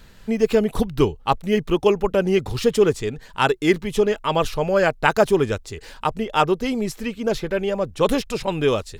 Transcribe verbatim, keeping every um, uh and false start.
দেখে আমি ক্ষুব্ধ। আপনি এই প্রকল্পটা নিয়ে ঘষে চলেছেন আর এর পিছনে আমার সময় আর টাকা চলে যাচ্ছে। আপনি আদতেই মিস্ত্রি কিনা সেটা নিয়ে আমার যথেষ্ট সন্দেহ আছে।